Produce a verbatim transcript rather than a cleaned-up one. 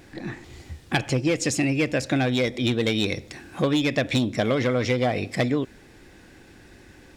Artechiezza se ne chieta con la vieta, chi ve le chieta. O vi chieta finca, lo ce lo cegai, cagliù.